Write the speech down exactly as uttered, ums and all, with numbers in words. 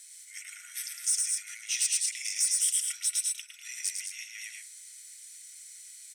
Динамический кризис, структурные изменения.